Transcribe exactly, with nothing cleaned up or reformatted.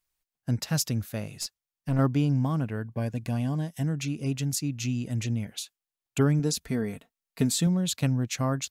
and testing phase and are being monitored by the Guyana Energy Agency G engineers. During this period, consumers can recharge